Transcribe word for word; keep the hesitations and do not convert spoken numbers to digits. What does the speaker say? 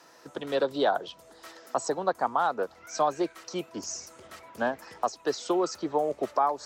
primeira viagem. A segunda camada são as equipes, né? As pessoas que vão ocupar os